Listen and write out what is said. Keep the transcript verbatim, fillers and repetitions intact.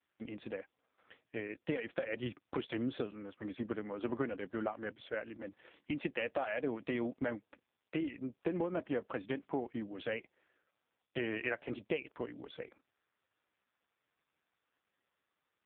indtil da. Øh, derefter er de på stemmesedlen, hvis man kan sige på den måde, så begynder det at blive langt mere besværligt. Men indtil da, der er det jo, det er jo man, det, den måde, man bliver præsident på i U S A, øh, eller kandidat på i U S A,